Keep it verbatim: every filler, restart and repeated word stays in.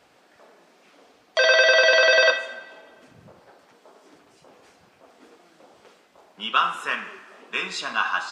にばん線電車が走